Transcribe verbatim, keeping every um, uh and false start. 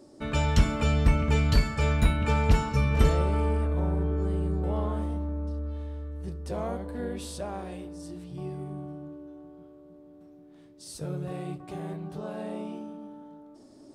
Darker sides of you, so they can play